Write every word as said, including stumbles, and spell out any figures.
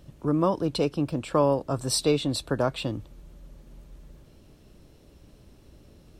remotely taking control of the station's production.